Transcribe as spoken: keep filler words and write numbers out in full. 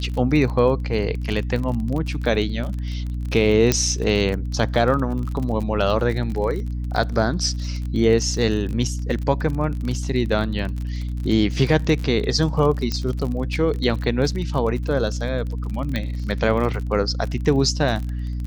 un videojuego que, que le tengo mucho cariño, que es, eh, sacaron un como emulador de Game Boy Advance, y es el, el Pokémon Mystery Dungeon. Y fíjate que es un juego que disfruto mucho, y aunque no es mi favorito de la saga de Pokémon, me, me trae buenos recuerdos. ¿A ti te gusta